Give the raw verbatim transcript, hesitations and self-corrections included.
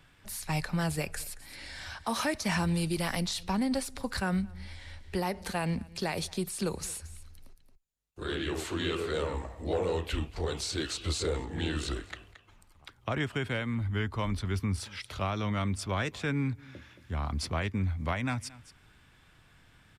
zwei Komma sechs. Auch heute haben wir wieder ein spannendes Programm. Bleibt dran, gleich geht's los. Radio Free F M hundertzwei Komma sechs Prozent Music. Radio Free F M, willkommen zur Wissensstrahlung am zweiten, ja am zweiten Weihnachts